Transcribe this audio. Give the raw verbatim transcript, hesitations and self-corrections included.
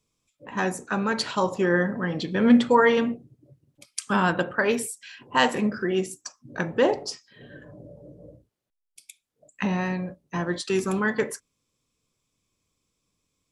has a much healthier range of inventory. Uh, the price has increased a bit, and average days on market's